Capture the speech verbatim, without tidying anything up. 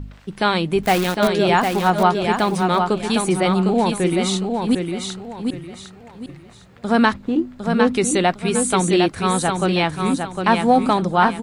Quelqu'un est détaillant Ikea pour avoir prétendument copié ces animaux en peluche. Oui. Remarquez, remarquez que cela puisse sembler étrange à première vue. Avouons qu'en droit,